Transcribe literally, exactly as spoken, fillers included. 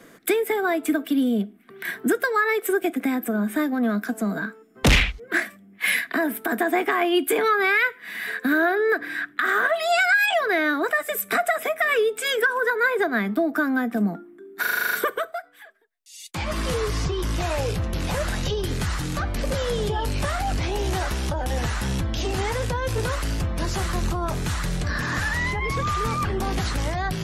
人生は一度きり。ずっと笑い続けてたやつが最後には勝つのだ。あ、スパチャ世界一もね。あんな、ありえないよね。私スパチャ世界一顔じゃないじゃない。どう考えても。